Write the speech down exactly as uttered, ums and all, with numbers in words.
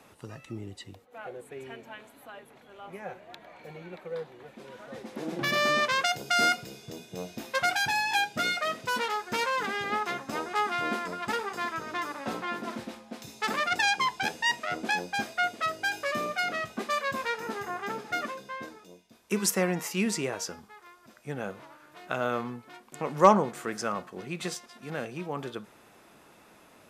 for that community. About be... ten times the size of the last yeah. one. Yeah, and then you look around you, look It was their enthusiasm, you know. Um, Ronald, for example, he just, you know, he wanted to